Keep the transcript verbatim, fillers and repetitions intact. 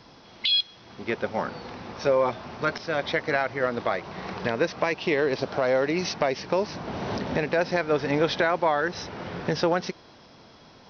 you get the horn. So uh, let's uh, check it out here on the bike. Now this bike here is a Priorities Bicycles, and it does have those English style bars, and so once you